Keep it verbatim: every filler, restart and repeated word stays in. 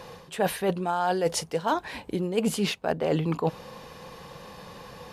tu as fait de mal, et cetera. Il n'exige pas d'elle une compensation.